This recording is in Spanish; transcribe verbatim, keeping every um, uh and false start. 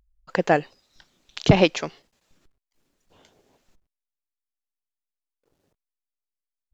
¿Qué tal? ¿Qué has hecho?